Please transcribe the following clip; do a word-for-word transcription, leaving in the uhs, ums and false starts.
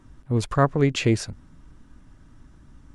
It was properly chastened.